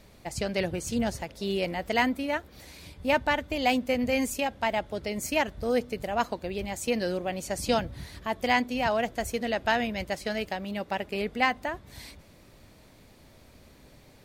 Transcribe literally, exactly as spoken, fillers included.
de los vecinos aquí en Atlántida. Y aparte la Intendencia, para potenciar todo este trabajo que viene haciendo de urbanización Atlántida, ahora está haciendo la pavimentación del camino Parque del Plata,